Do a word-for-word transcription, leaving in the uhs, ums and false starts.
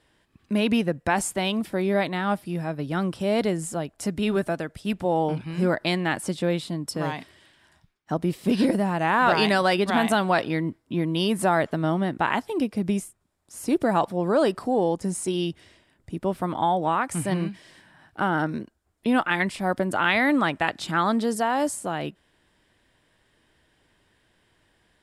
maybe the best thing for you right now, if you have a young kid, is like to be with other people mm-hmm. who are in that situation to right. help you figure that out. Right. You know, like it depends right. on what your your needs are at the moment. But I think it could be super helpful, really cool to see people from all walks mm-hmm. and, um, you know, iron sharpens iron. Like that challenges us. Like,